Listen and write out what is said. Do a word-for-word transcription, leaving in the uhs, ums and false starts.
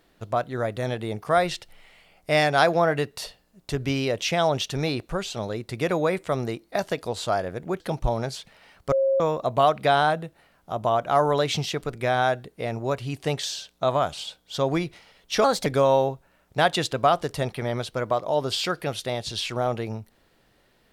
about your identity in Christ. And I wanted it to be a challenge to me personally to get away from the ethical side of it, with components, but also about God, about our relationship with God, and what He thinks of us. So we chose to go not just about the Ten Commandments, but about all the circumstances surrounding